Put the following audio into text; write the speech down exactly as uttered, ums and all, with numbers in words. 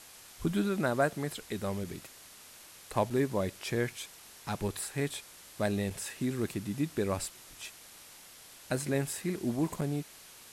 حدود نود متر ادامه بدید. تابلوی وایت چرچ، ابوتس هچ و لنس هیل رو که دیدید به راست بپیچید. از لنس هیل عبور کنید